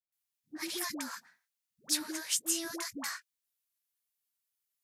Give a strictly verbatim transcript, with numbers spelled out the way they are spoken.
ありがとう。ちょうど必要だった。